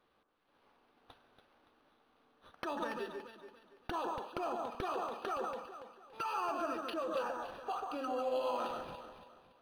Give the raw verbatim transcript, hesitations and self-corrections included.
Go, Bandit! Go, go, go, go! Oh, I'm gonna kill that fucking horse!